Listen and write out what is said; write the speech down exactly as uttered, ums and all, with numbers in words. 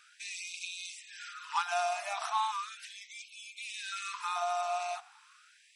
ولا يخاف